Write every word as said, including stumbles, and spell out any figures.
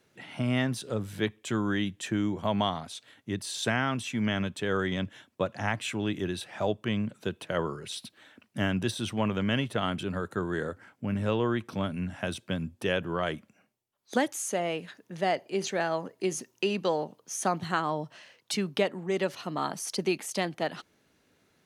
hands of victory to Hamas. It sounds humanitarian, but actually it is helping the terrorists. And this is one of the many times in her career when Hillary Clinton has been dead right. Let's say that Israel is able somehow to get rid of Hamas to the extent that